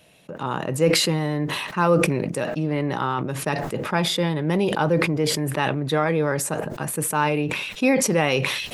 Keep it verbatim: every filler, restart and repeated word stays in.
uh, addiction, how it can even um, affect depression and many other conditions that a majority of our society here today